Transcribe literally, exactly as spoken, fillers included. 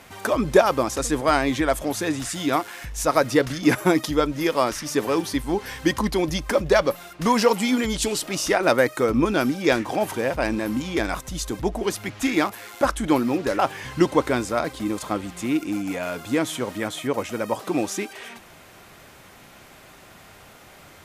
Comme d'hab, hein, ça c'est vrai, hein, j'ai la française ici, hein, Sarah Diaby, hein, qui va me dire hein, si c'est vrai ou c'est faux. Mais écoute, on dit comme d'hab. Mais aujourd'hui, une émission spéciale avec euh, mon ami, un grand frère, un ami, un artiste beaucoup respecté hein, partout dans le monde. Là, le Kwakanza qui est notre invité. Et euh, bien sûr, bien sûr, je vais d'abord commencer